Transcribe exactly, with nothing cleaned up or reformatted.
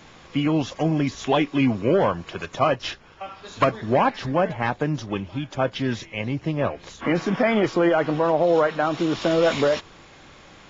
feels only slightly warm to the touch. But watch what happens when he touches anything else. Instantaneously, I can burn a hole right down through the center of that brick.